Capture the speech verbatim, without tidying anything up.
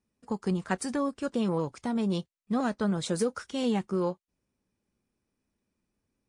国に活動拠点を置くために、ノアとの所属契約を